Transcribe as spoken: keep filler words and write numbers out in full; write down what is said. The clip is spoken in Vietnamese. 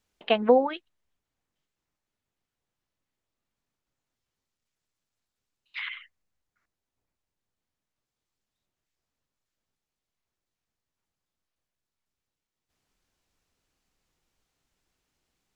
càng vui.